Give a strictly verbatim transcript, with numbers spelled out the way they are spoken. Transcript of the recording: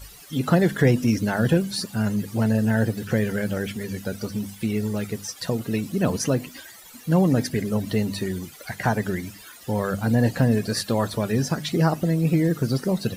you kind of create these narratives, and when a narrative is created around Irish music that doesn't feel like it's totally, you know, it's like no one likes being lumped into a category, or and then it kind of distorts what is actually happening here, because there's lots of